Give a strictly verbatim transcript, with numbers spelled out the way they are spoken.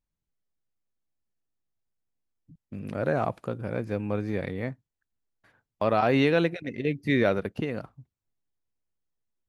हम्म, अरे आपका घर है, जब मर्जी आइए। और आइएगा, लेकिन एक चीज याद रखिएगा।